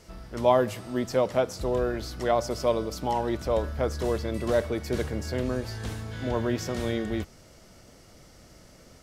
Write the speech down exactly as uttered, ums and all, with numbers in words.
Large retail pet stores. We also sell to the small retail pet stores and directly to the consumers. More recently, we've